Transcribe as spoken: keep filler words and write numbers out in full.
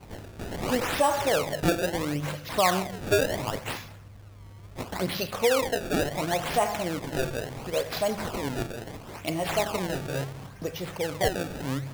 She suffered the wound from birthright, and she called the birth on her second birth, she wrote twenty-two in her second birth, which is called Debbie,